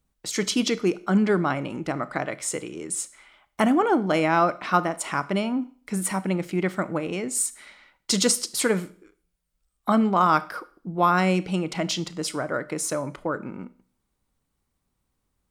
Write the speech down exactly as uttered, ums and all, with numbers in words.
strategically undermining democratic cities. And I want to lay out how that's happening, because it's happening a few different ways, to just sort of unlock why paying attention to this rhetoric is so important.